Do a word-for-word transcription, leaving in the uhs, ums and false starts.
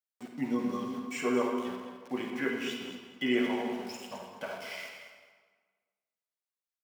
une aumône sur leurs biens pour les purifier et les rendre sans tâche.